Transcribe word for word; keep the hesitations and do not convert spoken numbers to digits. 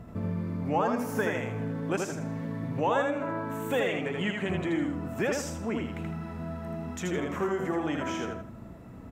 One thing, listen, one thing that you can do this week to improve your leadership.